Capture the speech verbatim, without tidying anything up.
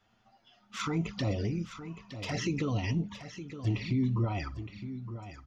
Frank Daley, Frank Daly, Kathy Gallant, Kathy Gallant, and Hugh Graham. And Hugh Graham.